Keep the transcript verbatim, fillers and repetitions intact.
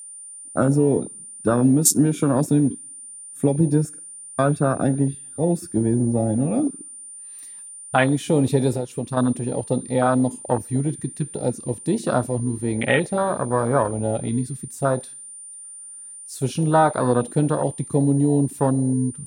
Also, da müssten wir schon aus dem Floppy-Disk-Alter eigentlich raus gewesen sein, oder? Eigentlich schon. Ich hätte jetzt halt spontan natürlich auch dann eher noch auf Judith getippt als auf dich, einfach nur wegen älter. Aber ja, wenn da eh nicht so viel Zeit zwischen lag, also das könnte auch die Kommunion von